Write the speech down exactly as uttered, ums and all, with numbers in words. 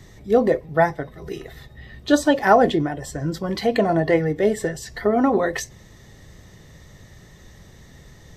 you'll get rapid relief. Just like allergy medicines, when taken on a daily basis, Corona works